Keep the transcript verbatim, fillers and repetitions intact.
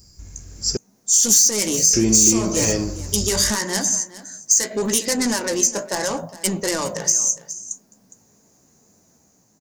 Sus series Zodiac y Johannes se publican en la revista Tarot, entre otras.